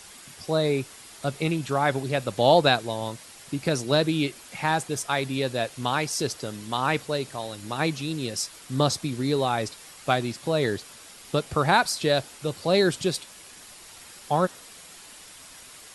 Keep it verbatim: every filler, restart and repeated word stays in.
play of any drive where we had the ball that long, because Lebby has this idea that my system, my play calling, my genius must be realized by these players. But perhaps, Jeff, the players just aren't